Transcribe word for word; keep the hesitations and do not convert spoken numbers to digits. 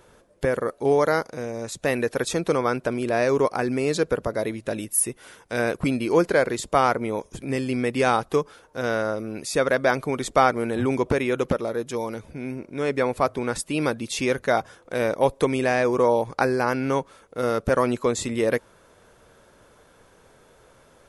per ora eh, spende trecentonovantamila euro al mese per pagare i vitalizi, eh, quindi oltre al risparmio nell'immediato ehm, si avrebbe anche un risparmio nel lungo periodo per la regione. Mm, noi abbiamo fatto una stima di circa eh, ottomila euro all'anno eh, per ogni consigliere.